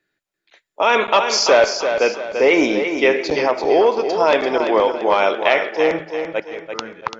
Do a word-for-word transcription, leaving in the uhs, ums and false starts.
I'm upset that they get to have all the time in the world while acting like